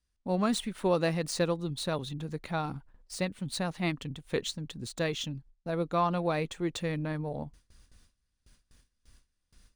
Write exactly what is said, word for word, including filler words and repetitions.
Almost before they had settled themselves into the car, sent from Southampton to fetch them to the station, they were gone away to return no more.